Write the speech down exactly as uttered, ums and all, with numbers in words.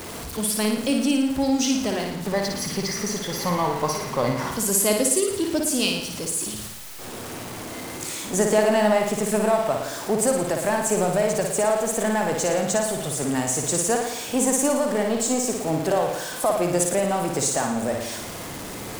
Освен един положителен. Вече психически се чувства много по-спокойно. За себе си и пациентите си. Затягане на мерките в Европа. От събота Франция въвежда в цялата страна вечерен час от осемнайсет часа и засилва граничния си контрол в опит да спре новите щамове.